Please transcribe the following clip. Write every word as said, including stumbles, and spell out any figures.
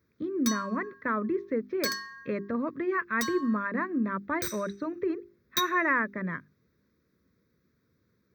ᱤᱧ ᱱᱟᱣᱟᱱ ᱠᱟᱹᱣᱰᱤ ᱥᱮᱪᱮᱫ ᱮᱛᱚᱦᱚᱵ ᱨᱮᱭᱟᱜ ᱟᱹᱰᱤ ᱢᱟᱨᱟᱝ ᱱᱟᱯᱟᱭ ᱚᱨᱥᱚᱝ ᱛᱮᱧ ᱦᱟᱦᱟᱲᱟ ᱟᱠᱟᱱᱟ ᱾